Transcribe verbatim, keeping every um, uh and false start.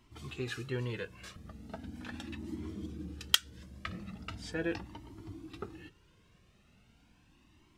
in case we do need it. Set it.